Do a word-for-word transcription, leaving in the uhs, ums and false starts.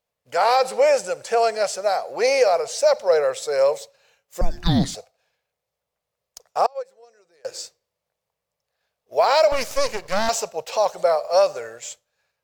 God's wisdom telling us tonight, we ought to separate ourselves from gossip. I always wonder this. Why do we think a gossip will talk about others,